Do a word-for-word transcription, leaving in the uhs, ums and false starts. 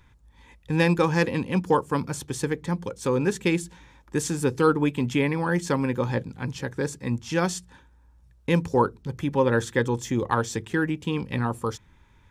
and then go ahead and import from a specific template. So in this case, this is the third week in January, so I'm going to go ahead and uncheck this and just import the people that are scheduled to our security team in our first.